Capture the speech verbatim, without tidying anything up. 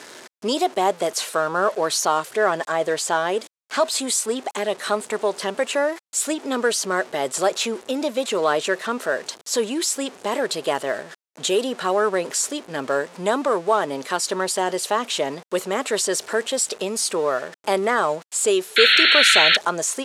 Need a bed that's firmer or softer on either side? Helps you sleep at a comfortable temperature? Sleep Number smart beds let you individualize your comfort, so you sleep better together. J D Power ranks Sleep Number number one in customer satisfaction with mattresses purchased in-store. And now, save fifty percent on the Sleep